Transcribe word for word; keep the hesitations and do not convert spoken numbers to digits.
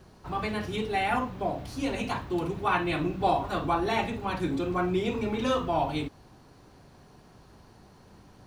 มาเป็นอาทิตย์แล้วบอกพี่อะไรให้กักตัวทุกวันเนี่ยมึงบอกตั้งแต่วันแรกที่กูมาถึงจนวันนี้มึงยังไม่เลิกบอกอีก